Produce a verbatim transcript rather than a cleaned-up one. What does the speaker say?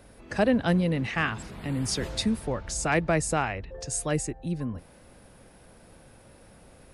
Cut an onion in half and insert two forks side by side to slice it evenly.